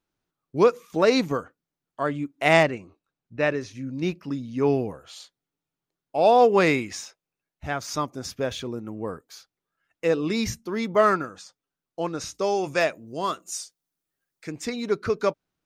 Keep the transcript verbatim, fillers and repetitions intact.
What flavor are you adding that is uniquely yours? Always have something special in the works. At least three burners on the stove at once. Continue to cook up